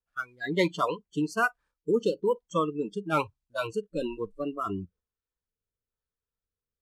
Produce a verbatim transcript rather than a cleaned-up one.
hàng nhái nhanh chóng, chính xác, hỗ trợ tốt cho lực lượng chức năng đang rất cần một văn bản